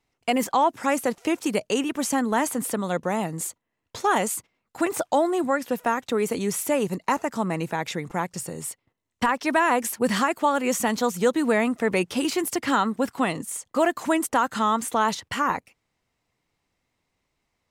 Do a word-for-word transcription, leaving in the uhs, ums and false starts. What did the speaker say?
And is all priced at fifty to eighty percent less than similar brands. Plus, Quince only works with factories that use safe and ethical manufacturing practices. Pack your bags with high-quality essentials you'll be wearing for vacations to come with Quince. Go to quince dot com slash pack